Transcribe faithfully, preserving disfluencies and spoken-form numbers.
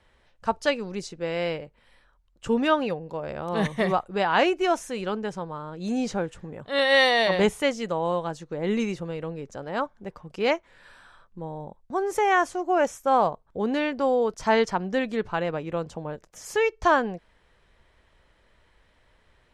갑자기 우리 집에 조명이 온 거예요. 왜 아이디어스 이런 데서 막 이니셜 조명, 막 메시지 넣어가지고 엘이디 조명 이런 게 있잖아요. 근데 거기에 뭐 혼세야 수고했어. 오늘도 잘 잠들길 바래. 막 이런 정말 스윗한